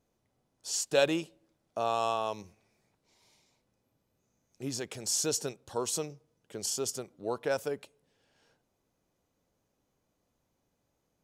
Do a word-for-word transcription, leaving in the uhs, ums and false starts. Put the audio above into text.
steady. Um, he's a consistent person, consistent work ethic.